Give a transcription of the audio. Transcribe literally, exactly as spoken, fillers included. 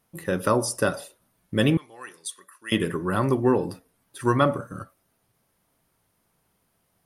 Following Cavell's death, many memorials were created around the world to remember her.